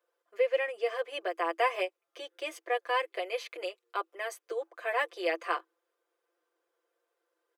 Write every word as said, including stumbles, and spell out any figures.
विवरण यह भी बताता है कि किस प्रकार कनिष्क ने अपना स्तूप खड़ा किया था।